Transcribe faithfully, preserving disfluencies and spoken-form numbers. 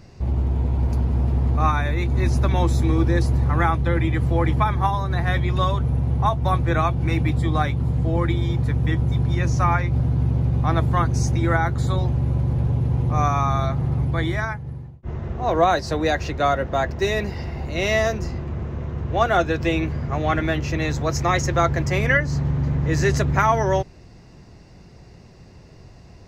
Uh, it's the most smoothest, around thirty to forty. If I'm hauling a heavy load, I'll bump it up maybe to like forty to fifty P S I on the front steer axle. Uh, but yeah. All right, so we actually got it backed in. And one other thing I want to mention is what's nice about containers is it's a power